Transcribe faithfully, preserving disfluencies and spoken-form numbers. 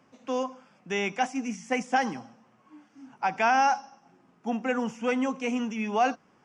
de casi dieciséis años. Acá cumplen un sueño que es individual.